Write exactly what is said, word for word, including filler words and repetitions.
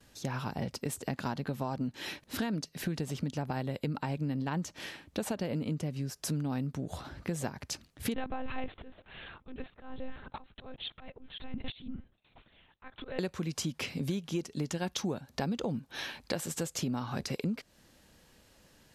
Jahre alt ist er gerade geworden. Fremd fühlt er sich mittlerweile im eigenen Land. Das hat er in Interviews zum neuen Buch gesagt. Federball heißt es und ist gerade auf Deutsch bei Ullstein erschienen. Aktuelle Politik. Wie geht Literatur damit um? Das ist das Thema heute in